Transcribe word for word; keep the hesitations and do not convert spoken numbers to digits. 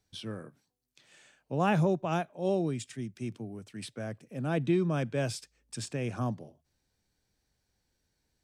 deserve. Well, I hope I always treat people with respect, and I do my best to stay humble.